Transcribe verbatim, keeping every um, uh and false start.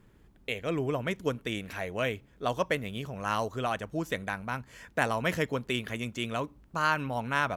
เอกก็รู้เราไม่กวนตีนใครเว้ยเราก็เป็นอย่างนี้ของเราคือเราอาจจะพูดเสียงดังบ้างแต่เราไม่เคยกวนตีนใครจริงๆแล้วป้านมองหน้าแบบ